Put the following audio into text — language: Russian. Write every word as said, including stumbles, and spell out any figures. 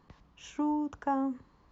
шутка